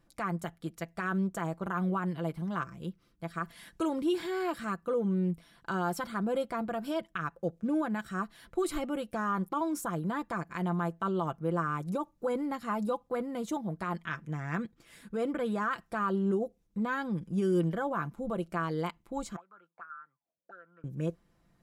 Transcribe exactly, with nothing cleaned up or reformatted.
การจัดกิจกรรมแจกรางวัลอะไรทั้งหลายนะคะกลุ่มที่ห้าค่ะกลุ่มสถานบริการประเภทอาบอบนวดนะคะผู้ใช้บริการต้องใส่หน้ากากอนามัยตลอดเวลายกเว้นนะคะยกเว้นในช่วงของการอาบน้ำเว้นระยะการลุกนั่งยืนระหว่างผู้บริการและผู้ใช้บริการเกินหนึ่งเมตร